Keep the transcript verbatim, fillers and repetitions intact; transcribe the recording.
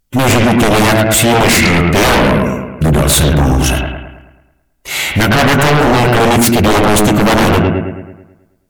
Knieže by to jak příliš lpěl, dodal se bouře. Nakladatel měl klinicky diagnostikované